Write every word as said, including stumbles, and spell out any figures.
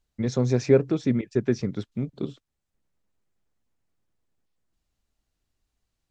Tienes once aciertos y mil setecientos puntos.